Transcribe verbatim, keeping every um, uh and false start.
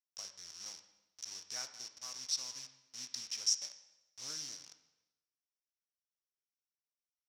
Like they know. Through adaptable problem solving, we do just that. Learn more.